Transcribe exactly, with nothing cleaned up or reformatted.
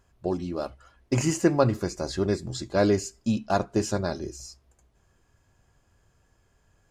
Bolívar existen manifestaciones musicales y artesanales.